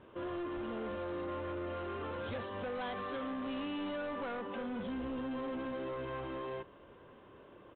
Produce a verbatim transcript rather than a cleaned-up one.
Just the likes of me will welcome you.